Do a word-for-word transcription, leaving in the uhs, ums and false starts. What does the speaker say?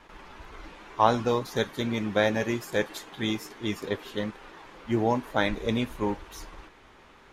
Although searching in binary search trees is efficient, you won't find any fruits.